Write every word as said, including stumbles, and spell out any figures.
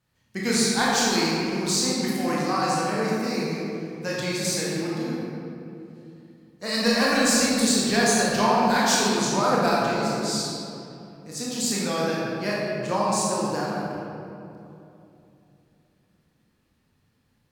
Because actually, he was seeing before his eyes the very thing that Jesus said he would do. And the evidence seemed to suggest that John actually was right about Jesus. It's interesting though that yet John still doubted.